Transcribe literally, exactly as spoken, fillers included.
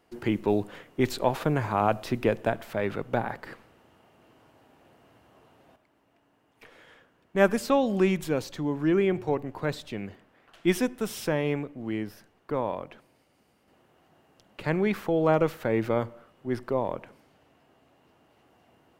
people, it's often hard to get that favour back. Now, this all leads us to a really important question. Is it the same with God? Can we fall out of favour with God?